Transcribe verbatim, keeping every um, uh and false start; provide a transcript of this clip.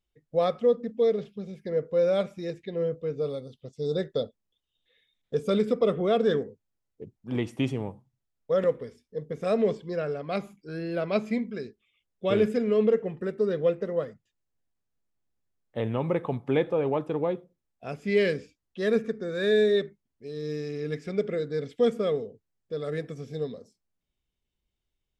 cuatro tipos de respuestas que me puede dar si es que no me puedes dar la respuesta directa. ¿Estás listo para jugar, Diego? Listísimo. Bueno, pues empezamos. Mira, la más, la más simple. ¿Cuál sí. es el nombre completo de Walter White? ¿El nombre completo de Walter White? Así es. ¿Quieres que te dé eh, elección de, de respuesta o te la avientas así nomás?